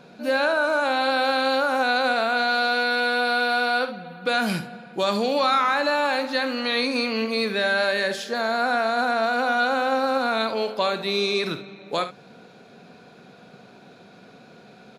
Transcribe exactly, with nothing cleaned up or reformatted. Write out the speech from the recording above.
دابة وهو على جمعهم إذا يشاء قدير.